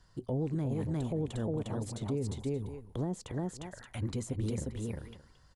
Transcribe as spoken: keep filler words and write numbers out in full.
The old man, old man told her what else to do, to do, blessed her, blessed her, and disappeared. disappeared.